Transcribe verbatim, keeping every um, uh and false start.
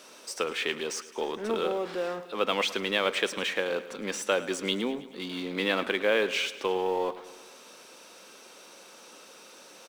вообще без какого-то... Ну, вот, да. Потому что меня вообще смущают места без меню, и меня напрягает, что